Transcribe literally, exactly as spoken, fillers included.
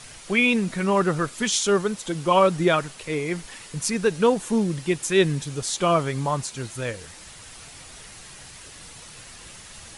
Queen can order her fish servants to guard the outer cave and see that no food gets in to the starving monsters there.